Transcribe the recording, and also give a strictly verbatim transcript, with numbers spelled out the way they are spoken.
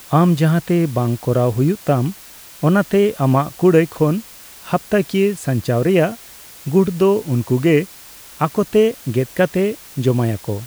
ᱟᱢ ᱡᱟᱦᱟᱸᱛᱮ ᱵᱟᱝ ᱠᱚᱨᱟᱣ ᱦᱩᱭᱩᱜ ᱛᱟᱢ, ᱚᱱᱟᱛᱮ ᱟᱢᱟᱜ ᱠᱩᱲᱟᱹᱭ ᱠᱷᱚᱱ ᱦᱟᱯᱛᱟᱠᱤᱭᱟᱹ ᱥᱟᱧᱪᱟᱣ ᱨᱮᱭᱟᱜ ᱜᱩᱴ ᱫᱚ ᱩᱱᱠᱩ ᱜᱮ ᱟᱠᱚᱛᱮ ᱜᱮᱫ ᱠᱟᱛᱮ ᱡᱚᱢᱟᱭᱟᱠᱚ ᱾